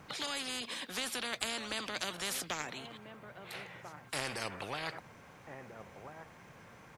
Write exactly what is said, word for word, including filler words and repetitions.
employee, visitor, and member of this body. And a black